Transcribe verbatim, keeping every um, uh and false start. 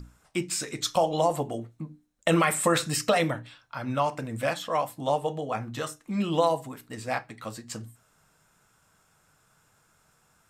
It's, it's called Lovable. And my first disclaimer, I'm not an investor of Lovable. I'm just in love with this app because it's a